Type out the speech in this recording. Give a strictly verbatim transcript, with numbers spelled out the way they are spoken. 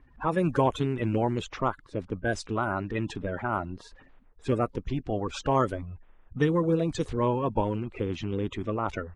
Having gotten enormous tracts of the best land into their hands, so that the people were starving, they were willing to throw a bone occasionally to the latter.